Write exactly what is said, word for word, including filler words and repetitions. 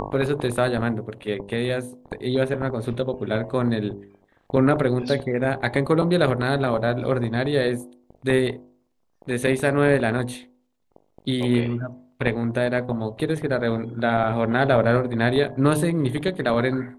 Por eso te estaba llamando, porque querías, iba a hacer una consulta popular con el, con una pregunta que era, acá en Colombia la jornada laboral ordinaria es de, de seis a nueve de la noche. Ok, Y una pregunta era como, ¿quieres que la, reun- la jornada laboral ordinaria no significa que laboren